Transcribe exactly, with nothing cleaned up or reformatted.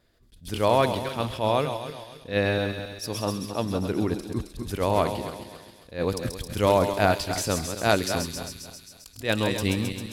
drag han har. Eh, så han använder ordet uppdrag. Eh, och ett uppdrag är till exempel är liksom, det är någonting